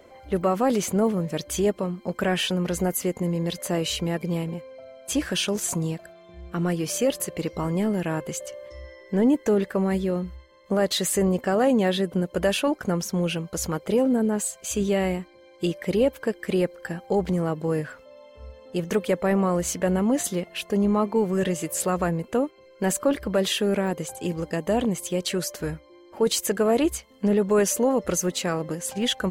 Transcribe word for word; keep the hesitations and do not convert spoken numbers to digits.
любовались новым вертепом, украшенным разноцветными мерцающими огнями. Тихо шел снег, а мое сердце переполняло радость. Но не только мое. Младший сын Николай неожиданно подошел к нам с мужем, посмотрел на нас, сияя, и крепко-крепко обнял обоих. И вдруг я поймала себя на мысли, что не могу выразить словами то, насколько большую радость и благодарность я чувствую. Хочется говорить, но любое слово прозвучало бы слишком